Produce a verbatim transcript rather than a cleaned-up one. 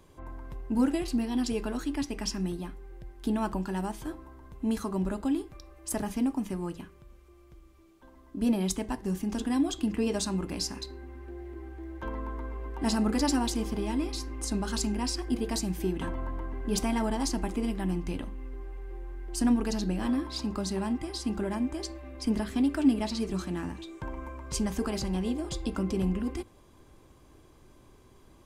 Burgers veganas y ecológicas de Casa Mella. Quinoa con calabaza, mijo con brócoli, sarraceno con cebolla. Viene en este pack de doscientos gramos que incluye dos hamburguesas. Las hamburguesas a base de cereales son bajas en grasa y ricas en fibra, y están elaboradas a partir del grano entero. Son hamburguesas veganas, sin conservantes, sin colorantes, sin transgénicos ni grasas hidrogenadas, sin azúcares añadidos y contienen gluten